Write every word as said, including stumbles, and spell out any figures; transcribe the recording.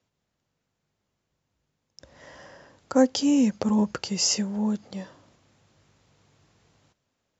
какие пробки сегодня